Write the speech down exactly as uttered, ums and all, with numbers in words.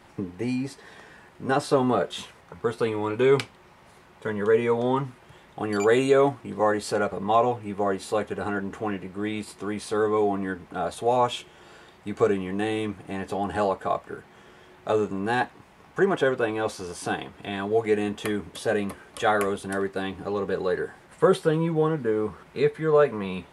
These, not so much. First thing you want to do, turn your radio on. On your radio, you've already set up a model. You've already selected one hundred twenty degrees, three servo on your uh, swash. You put in your name, and it's on helicopter. Other than that, pretty much everything else is the same. And we'll get into setting gyros and everything a little bit later. First thing you want to do, if you're like me,